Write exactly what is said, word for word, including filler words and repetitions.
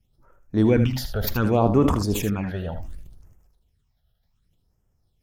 Les Wabbits peuvent avoir d'autres effets malveillants.